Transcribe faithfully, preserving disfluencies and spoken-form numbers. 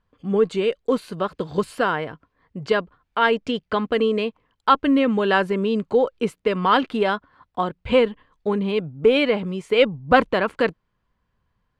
مجھے اس وقت غصہ آیا جب آئی ٹی کمپنی نے اپنے ملازمین کو استعمال کیا اور پھر انہیں بے رحمی سے برطرف کر دیا۔